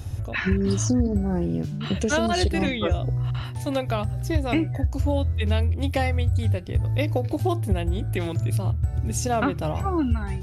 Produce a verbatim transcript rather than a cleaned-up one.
うん、そうなんや。私も知らんかった。そうなんかちえさん国宝って何にかいめ聞いたけど、え国宝って何って思ってさで調べたら。あ、そうなんや。